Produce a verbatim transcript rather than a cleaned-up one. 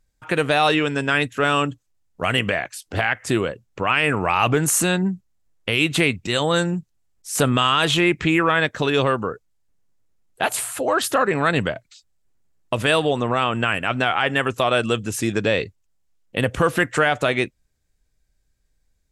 pocket of value in the ninth round. Running backs, back to it. Brian Robinson, A J Dillon, Samaje Perine, and Khalil Herbert. That's four starting running backs available in the round nine. I've never, I never thought I'd live to see the day. In a perfect draft, I get